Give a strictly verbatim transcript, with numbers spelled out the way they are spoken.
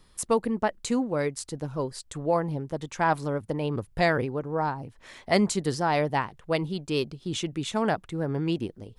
spoken but two words to the host to warn him that a traveler of the name of Perry would arrive, and to desire that, when he did, he should be shown up to him immediately.